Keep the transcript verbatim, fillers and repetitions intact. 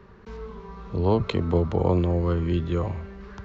локи бобо новое видео